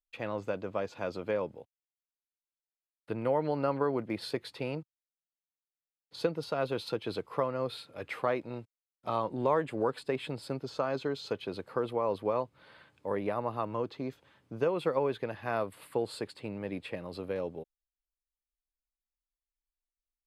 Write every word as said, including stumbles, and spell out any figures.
channels that device has available. The normal number would be sixteen. Synthesizers such as a Kronos, a Triton, uh, large workstation synthesizers such as a Kurzweil as well, or a Yamaha Motif, those are always going to have full sixteen MIDI channels available.